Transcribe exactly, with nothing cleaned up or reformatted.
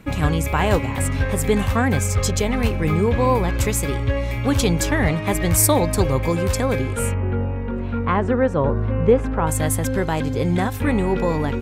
County's biogas has been harnessed to generate renewable electricity, which in turn has been sold to local utilities. As a result, this process has provided enough renewable electricity